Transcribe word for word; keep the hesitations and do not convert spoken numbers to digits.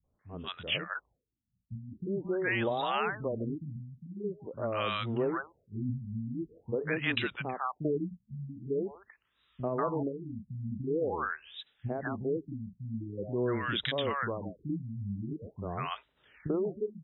on the, on the chart. Stay alive, uh, uh, great. But enter the top forty. Uh, what are yours? Happy birthday to Doris Guitar. Wrong.